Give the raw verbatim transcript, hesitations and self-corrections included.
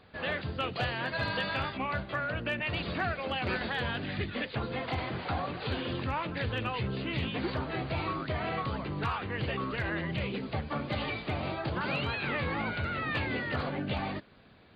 They're so bad, they've got more fur than any turtle ever had. Stronger than old cheese. Stronger than old cheese. Stronger than dirt. Stronger than dirt.